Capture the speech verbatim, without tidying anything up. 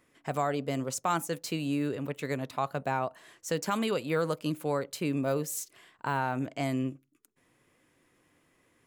have already been responsive to you and what you're going to talk about. So tell me what you're looking forward to most, um, and